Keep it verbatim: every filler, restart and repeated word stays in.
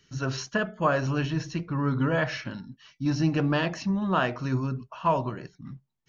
of stepwise logistic regression using a maximum likelihood algorithm.